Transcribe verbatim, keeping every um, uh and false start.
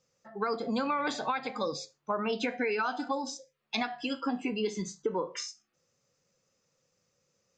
wrote numerous articles for major periodicals and a few contributions to books.